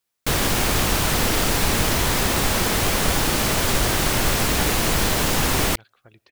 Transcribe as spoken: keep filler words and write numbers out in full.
Nach Qualität.